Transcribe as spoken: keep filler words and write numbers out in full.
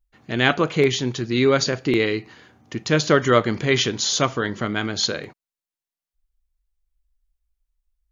an application to the U S F D A to test our drug in patients suffering from M S A.